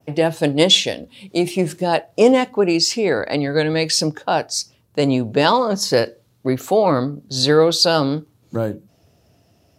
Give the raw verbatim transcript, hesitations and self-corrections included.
Definition, if you've got inequities here and you're going to make some cuts, then you balance it, reform, zero sum. Right.